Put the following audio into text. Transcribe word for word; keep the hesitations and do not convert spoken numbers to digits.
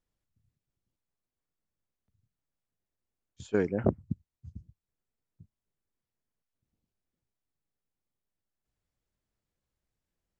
Söyle.